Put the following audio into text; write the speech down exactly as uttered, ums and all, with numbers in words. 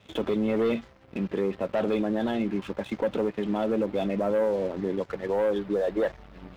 eso que nieve entre esta tarde y mañana incluso casi cuatro veces más de lo que ha nevado, de lo que nevó el día de ayer